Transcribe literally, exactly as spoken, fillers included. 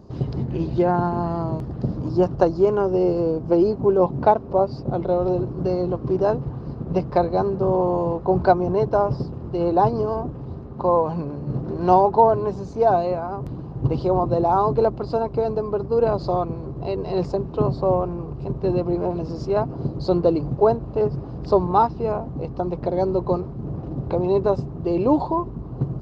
y ya, y ya está lleno de vehículos, carpas alrededor del, del hospital, descargando con camionetas del año, con, no con necesidades, ¿eh? Dejemos de lado que las personas que venden verduras son en, en el centro son gente de primera necesidad, son delincuentes, son mafias, están descargando con camionetas de lujo